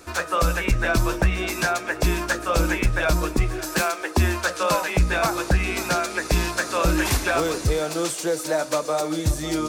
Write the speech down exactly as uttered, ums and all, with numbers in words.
Hey, no stress like Baba Weezy, yo.